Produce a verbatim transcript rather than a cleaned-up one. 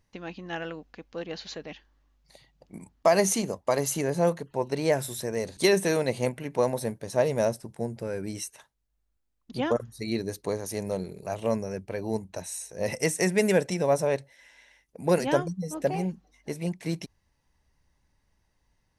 imaginar algo que podría suceder. Parecido, parecido, es algo que podría suceder. ¿Quieres te doy un ejemplo y podemos empezar y me das tu punto de vista? Y ¿Ya? podemos seguir después haciendo el- la ronda de preguntas. Eh, es, es bien divertido, vas a ver. Bueno, y ¿Ya? también es, Ok. también es bien crítico.